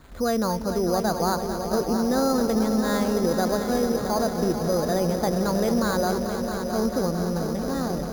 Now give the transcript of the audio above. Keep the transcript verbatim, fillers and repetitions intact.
ช่วยน้องเขาดูว่าแบบว่าเอออินเนอร์มันเป็นยังไงหรือแบบว่าช่วยเขาแบบบีบเบิร์ดอะไรอย่างเงี้ยแต่น้องเล่นมาแล้วเรารู้สึกว่ามันไม่ได้